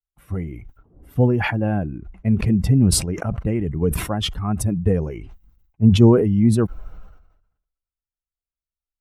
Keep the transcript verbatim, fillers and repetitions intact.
free, fully halal, and continuously updated with fresh content daily. Enjoy a user